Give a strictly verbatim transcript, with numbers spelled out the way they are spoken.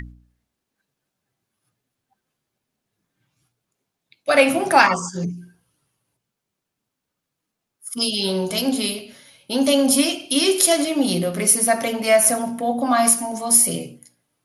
Porém com classe. Sim, entendi. Entendi e te admiro. Eu preciso aprender a ser um pouco mais como você.